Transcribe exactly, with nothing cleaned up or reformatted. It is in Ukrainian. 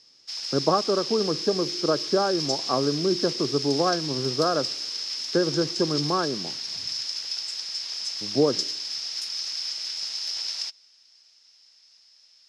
Ми багато рахуємо, що ми втрачаємо, але ми часто забуваємо вже зараз те вже, що ми маємо в Бозі.